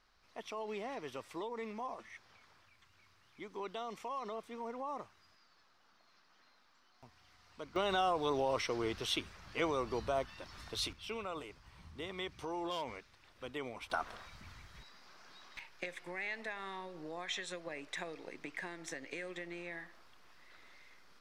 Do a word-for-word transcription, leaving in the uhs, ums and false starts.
That's all we have is a floating marsh. You go down far enough, you're going to hit water. But Grand Isle will wash away to sea. It will go back to, to sea sooner or later. They may prolong it, but they won't stop it. If Grand Isle washes away totally, becomes an Eau de Nere,